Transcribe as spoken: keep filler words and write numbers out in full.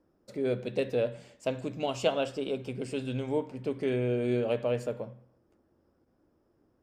Parce que peut-être euh, ça me coûte moins cher d'acheter quelque chose de nouveau plutôt que réparer ça, quoi.